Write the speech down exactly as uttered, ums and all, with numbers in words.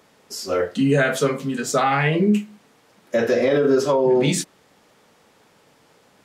Sir. Do you have something for me to sign? At the end of this whole... Release